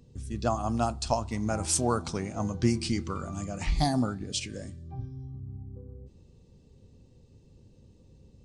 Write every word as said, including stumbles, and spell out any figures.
If you don't, I'm not talking metaphorically. I'm a beekeeper and I got hammered yesterday.